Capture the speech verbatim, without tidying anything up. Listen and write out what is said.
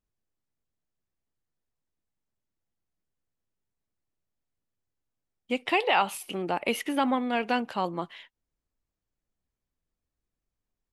Ya kale aslında eski zamanlardan kalma.